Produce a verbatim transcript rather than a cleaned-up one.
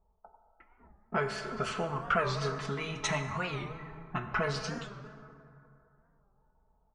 Both the former President Lee Teng-hui and President